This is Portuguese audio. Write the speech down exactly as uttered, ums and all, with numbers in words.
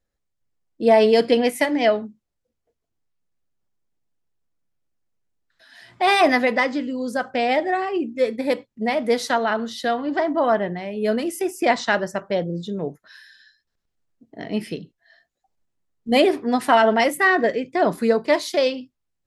E aí eu tenho esse anel. É, na verdade ele usa a pedra e de- de re- né, deixa lá no chão e vai embora, né? E eu nem sei se é achado essa pedra de novo. É, enfim, nem não falaram mais nada. Então, fui eu que achei.